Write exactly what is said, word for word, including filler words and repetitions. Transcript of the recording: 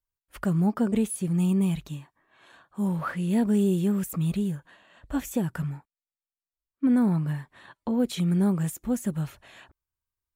в комок агрессивной энергии. Ох, я бы её усмирил по-всякому. Много, очень много способов